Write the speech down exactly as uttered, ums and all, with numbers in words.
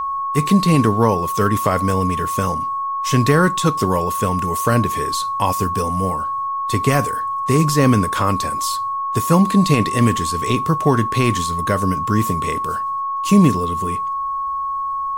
It contained a roll of thirty-five millimeter film. Shandera took the roll of film to a friend of his, author Bill Moore. Together, they examined the contents. The film contained images of eight purported pages of a government briefing paper. Cumulatively,